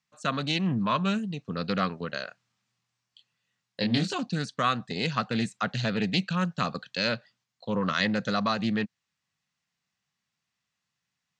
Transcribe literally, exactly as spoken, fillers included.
සමගින් මම නිපුණ Dodangoda. New south Wales ප්‍රාන්තයේ හතළිස් අට හැවිරිදි කාන්තාවකට කොරෝනා එන්නත ලබා දීමෙන්